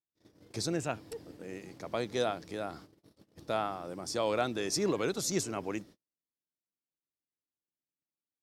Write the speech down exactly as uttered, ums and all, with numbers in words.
que son esas, eh, capaz que queda, queda, está demasiado grande decirlo, pero esto sí es una política.